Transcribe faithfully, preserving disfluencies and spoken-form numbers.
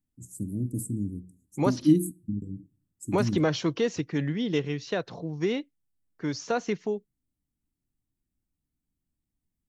Je trouve ça vraiment passionnant. Moi, ce qui, ouf, moi, ce qui m'a choqué, c'est que lui, il ait réussi à trouver que ça, c'est faux.